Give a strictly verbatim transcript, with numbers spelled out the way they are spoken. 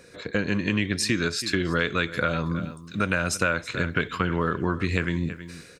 And, and you can see this too, right? Like um, the NASDAQ and Bitcoin were, were behaving